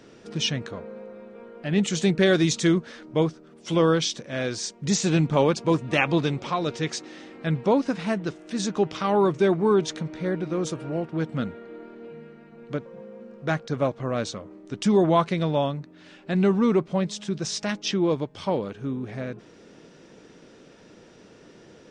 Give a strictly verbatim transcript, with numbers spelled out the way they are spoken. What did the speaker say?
Plushenko. An interesting pair, these two. Both flourished as dissident poets, both dabbled in politics, and both have had the physical power of their words compared to those of Walt Whitman. But back to Valparaiso. The two are walking along, and Neruda points to the statue of a poet who had